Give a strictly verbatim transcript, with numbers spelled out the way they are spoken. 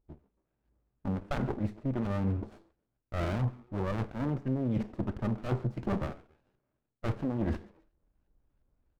And the fact that these two domains are love and the need to become closer together, ultimately this